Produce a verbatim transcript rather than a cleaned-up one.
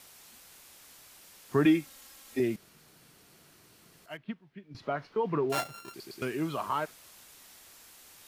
Pretty big. I keep repeating spec skill, but it was it was a high.